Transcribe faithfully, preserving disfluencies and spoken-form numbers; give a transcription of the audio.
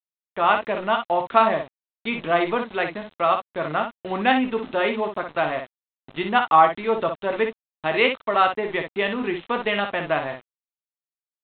ਕਾਰ ਕਰਨਾ ਔਖਾ ਹੈ ਕਿ ਡਰਾਈਵਰਜ਼ ਲਾਇਸੈਂਸ ਪ੍ਰਾਪਤ ਕਰਨਾ ਓਨਾ ਹੀ ਦੁਖਦਾਈ ਹੋ ਸਕਦਾ ਹੈ ਜਿੰਨਾ ਆਰ ਟੀ ਓ ਦਫ਼ਤਰ ਵਿੱਚ ਹਰੇਕ ਪੜਾਅ 'ਤੇ ਵਿਅਕਤੀਆਂ ਨੂੰ ਰਿਸ਼ਵਤ ਦੇਣਾ ਪੈਂਦਾ ਹੈ।